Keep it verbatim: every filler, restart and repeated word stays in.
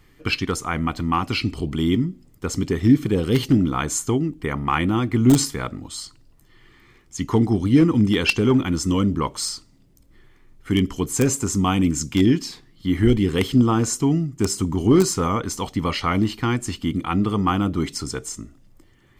besteht aus einem mathematischen Problem, das mit der Hilfe der Rechnungsleistung der Miner gelöst werden muss. Sie konkurrieren um die Erstellung eines neuen Blocks. Für den Prozess des Minings gilt, je höher die Rechenleistung, desto größer ist auch die Wahrscheinlichkeit, sich gegen andere Miner durchzusetzen.